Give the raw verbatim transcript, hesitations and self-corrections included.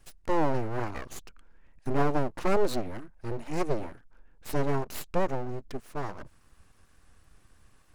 fully roused, and although clumsier and heavier, set out steadily to follow.